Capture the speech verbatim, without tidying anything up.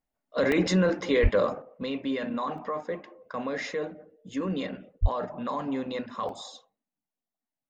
A regional theatre may be a non-profit, commercial, union or non-union house.